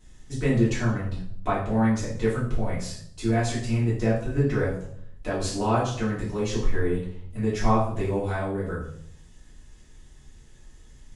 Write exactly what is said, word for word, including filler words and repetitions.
has been determined by borings at different points to ascertain the depth of the drift that was lodged during the glacial period in the trough of the Ohio River.